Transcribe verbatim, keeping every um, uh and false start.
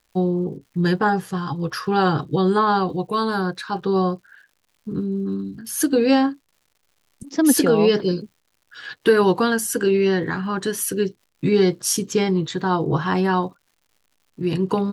我没办法，我除了我那我关了差不多嗯四个月，这么四个久，月的，对，我关了四个月，然后这四个月期间，你知道我还要员工。